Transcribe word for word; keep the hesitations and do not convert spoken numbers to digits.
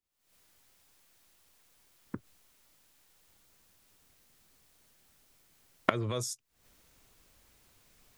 Also was